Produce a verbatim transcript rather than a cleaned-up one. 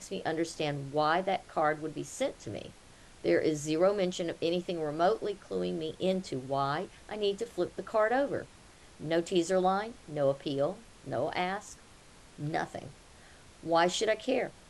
me understand why that card would be sent to me. There is zero mention of anything remotely cluing me into why I need to flip the card over. No teaser line, no appeal, no ask, nothing. Why should I care?